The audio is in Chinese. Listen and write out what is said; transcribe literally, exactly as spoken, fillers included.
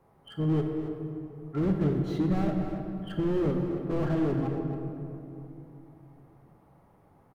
除了儿子，其他除了都还有吗？